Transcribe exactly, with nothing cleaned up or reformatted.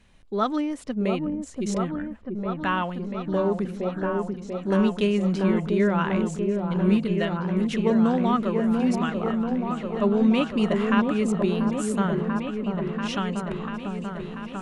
Loveliest of maidens, he stammered, bowing low before her. Let me gaze into your dear eyes, and read in them that you will no longer refuse my love, but will make me the happiest being the sun shines upon.